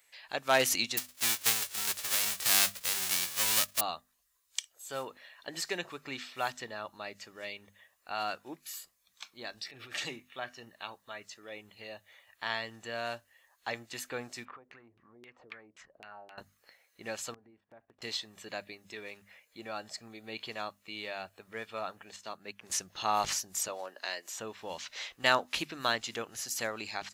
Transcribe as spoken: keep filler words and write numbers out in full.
advice that you just do things from the terrain tab in the roll-up bar. So I'm just going to quickly flatten out my terrain. Uh, oops. Yeah, I'm just going to quickly flatten out my terrain here, and uh, I'm just going to quickly reiterate, uh, you know, some of these repetitions that I've been doing. You know, I'm just going to be making out the uh, the river. I'm going to start making some paths and so on and so forth. Now, keep in mind, you don't necessarily have to